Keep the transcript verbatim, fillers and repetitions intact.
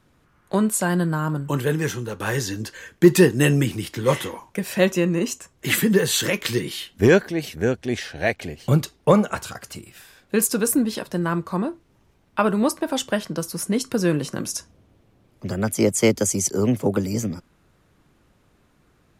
Und seinen Namen. Und wenn wir schon dabei sind, bitte nenn mich nicht Lotto. Gefällt dir nicht? Ich finde es schrecklich. Wirklich, wirklich schrecklich. Und unattraktiv. Willst du wissen, wie ich auf den Namen komme? Aber du musst mir versprechen, dass du es nicht persönlich nimmst. Und dann hat sie erzählt, dass sie es irgendwo gelesen hat.